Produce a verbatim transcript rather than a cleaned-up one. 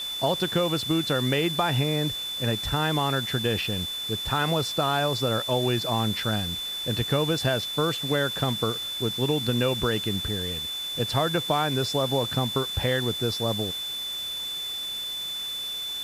Alta-Covas boots are made by hand in a time-honored tradition with timeless styles that are always on trend. And Tecovas has first wear comfort with little to no break-in period. It's hard to find this level of comfort paired with this level